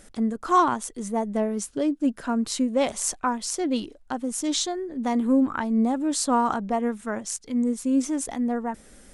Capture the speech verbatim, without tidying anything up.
And the cause is that there is lately come to this, our city, a physician than whom I never saw a better versed in diseases and their remedies.